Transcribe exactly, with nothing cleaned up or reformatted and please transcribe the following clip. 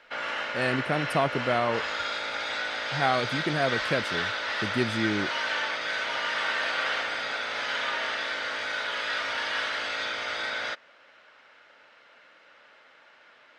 And we kind of talk about how if you can have a catcher that gives you